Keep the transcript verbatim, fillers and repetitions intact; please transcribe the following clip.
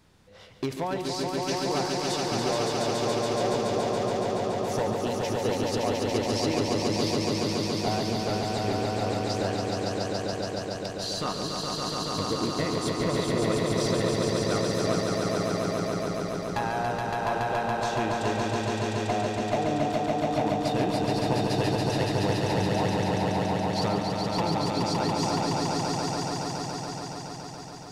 If I subtract from each of these, I get zero, and it goes to that. So, I've got the x plus y and I'm going to do the old column two, so this column two is take away from y. So, column two